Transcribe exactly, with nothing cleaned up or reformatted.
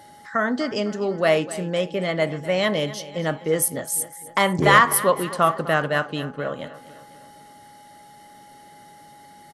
turned it into a way to make it an advantage in a business. And that's what we talk about, about being brilliant.